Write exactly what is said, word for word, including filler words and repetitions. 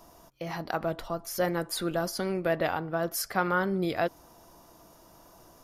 Er hat aber trotz seiner Zulassung bei der Anwaltskammer nie als